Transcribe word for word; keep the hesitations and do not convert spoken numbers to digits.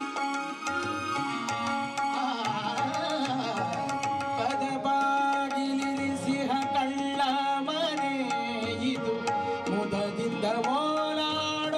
ಪದಬಾಗಿಲಿರಿಸಿಹ ಕಳ್ಳ ಮನೆ ಇದು ಮುದದಿಂದ